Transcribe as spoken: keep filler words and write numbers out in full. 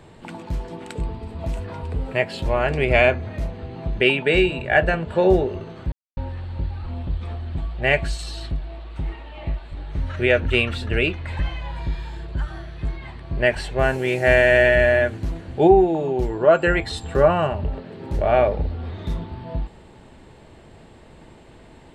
Next one, we have Baby, Adam Cole. Next, we have James Drake. Next one, we have ooh, Roderick Strong. Wow.